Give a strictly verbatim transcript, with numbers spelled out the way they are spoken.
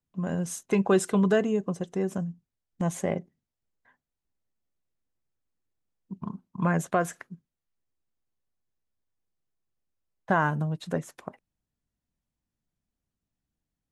Mas tem coisas que eu mudaria, com certeza, né? Na série. Mas basic... Tá, não vou te dar spoiler.